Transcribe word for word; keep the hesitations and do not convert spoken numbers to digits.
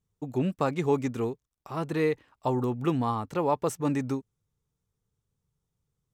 ಗುಂಪಾಗಿ ಹೋಗಿದ್ರು, ಆದ್ರೆ ಅವ್ಳೊಬ್ಳು ಮಾತ್ರ ವಾಪಸ್ ಬಂದಿದ್ದು.